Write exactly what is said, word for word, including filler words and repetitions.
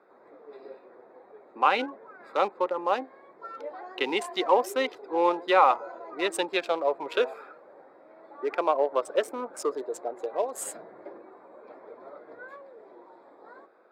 Main, Frankfurt am Main. Genießt die Aussicht und ja, wir sind hier schon auf dem Schiff. Hier kann man auch was essen, so sieht das Ganze aus.